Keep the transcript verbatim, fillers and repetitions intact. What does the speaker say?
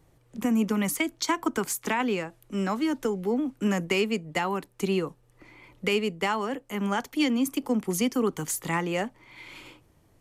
да ни донесе чак от Австралия новият албум на Дейвид Дауър Трио. Дейвид Дауър е млад пианист и композитор от Австралия